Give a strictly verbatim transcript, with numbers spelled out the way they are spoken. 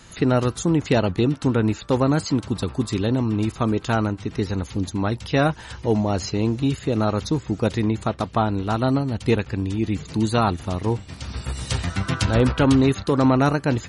Fianaratsoa ny fiarabe mitondra ny fitaovana sy ny kojakoja ilaina amin'ny fametrahana ny tetezana vonjimaika ao Mazengy. Fianaratsoa vokatry ny fatapahan'ny lalana nateraky ny rivodoza Alvaro. Naemitra amin'ny fotoana manaraka ny